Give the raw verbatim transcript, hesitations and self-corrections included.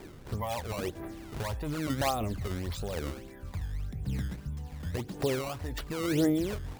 the vault collected in the bottom for use later. Take the clear off the exposure unit.